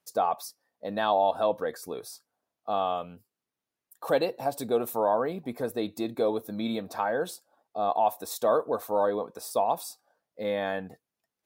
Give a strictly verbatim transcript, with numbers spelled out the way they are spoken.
stops, and now all hell breaks loose. Um, credit has to go to Ferrari because they did go with the medium tires uh, off the start, where Ferrari went with the softs. And